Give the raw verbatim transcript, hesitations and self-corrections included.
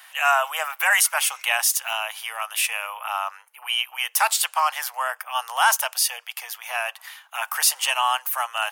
Uh, we have a very special guest uh, here on the show. Um, we we had touched upon his work on the last episode because we had uh, Chris and Jen on from uh,